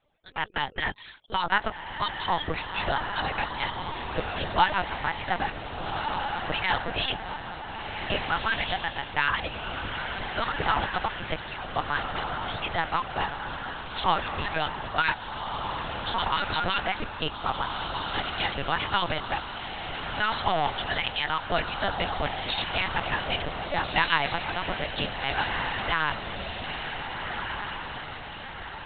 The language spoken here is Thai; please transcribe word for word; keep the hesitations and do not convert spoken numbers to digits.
แต่แต่แต่เราน่าจะต้องพอคุยเชื่ออะไรแบบเนี้ยคือว่าเราสามารถที่จะแบบคุยงานคนนี้เก่งมากๆในเรื่องนั้นได้ก็คือเราก็ต้องมีสกิลประมาณที่จะต้องแบบพอคุยเรื่องว่าพอเราเราได้เก่งประมาณอะไรเงี้ยหรือว่าเราเป็นแบบเจ้าของอะไรเงี้ยเราควรที่จะเป็นคนที่แก้ปัญหาในทุกอย่างได้เพราะเราต้องเป็นเก่งในแบบด้าน